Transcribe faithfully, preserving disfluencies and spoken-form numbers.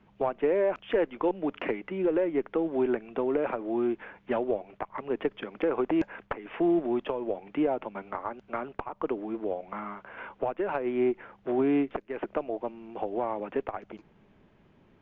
或者即係如果末期啲嘅咧，亦都會令到咧係會有黃疸嘅跡象，即係佢啲皮膚會再黃啲啊，同埋眼眼白嗰度會黃啊，或者係會食嘢食得冇咁好啊，或者大便。